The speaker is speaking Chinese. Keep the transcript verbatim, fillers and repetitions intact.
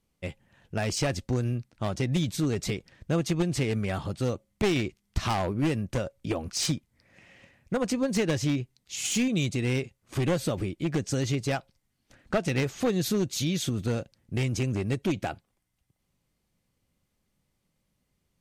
诶来写一本哦这励志的册。那么这本册的名叫做《被讨厌的勇气》。那么这本册就是虚拟一个 philosophy 一个哲学家，跟一个愤世嫉俗的年轻人的对谈。